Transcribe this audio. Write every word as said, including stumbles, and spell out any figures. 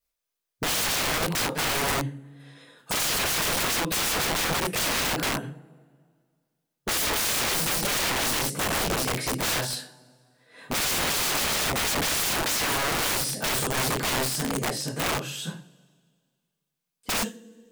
Asuisi kanssani tässä talossa.